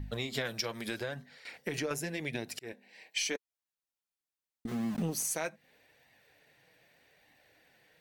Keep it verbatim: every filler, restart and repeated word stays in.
که انجام میدادن اجازه نمیداد که اون صد